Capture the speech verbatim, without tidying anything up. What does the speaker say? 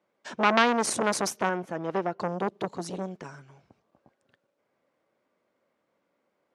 Ma mai nessuna sostanza mi aveva condotto così lontano.